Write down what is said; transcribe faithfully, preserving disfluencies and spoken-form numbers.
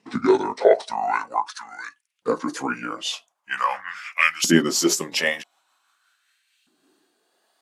together, talk through it, work through it after three years. You know, I understand the system changed.